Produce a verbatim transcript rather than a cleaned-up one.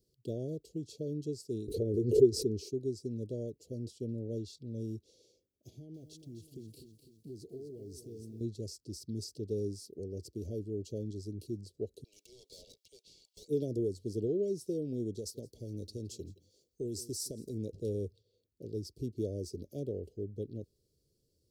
dietary changes, the kind of increase in sugars in the diet transgenerationally, how much do you think was always there and we just dismissed it as, well, that's behavioural changes in kids, what can you do? In other words, was it always there and we were just not paying attention? Or is this something that the, at least P P I is in adulthood, but not